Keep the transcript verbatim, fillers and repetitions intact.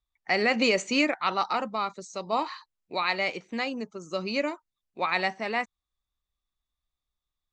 الذي يسير على أربعة في الصباح وعلى اثنين في الظهيرة وعلى ثلاث